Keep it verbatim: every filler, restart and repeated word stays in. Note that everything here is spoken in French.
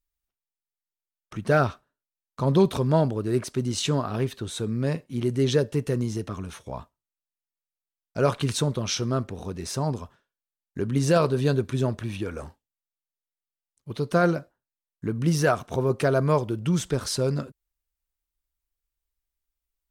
Plus tard, quand d'autres membres de l'expédition arrivent au sommet, il est déjà tétanisé par le froid. Alors qu'ils sont en chemin pour redescendre, le blizzard devient de plus en plus violent. Au total, le blizzard provoqua la mort de douze personnes,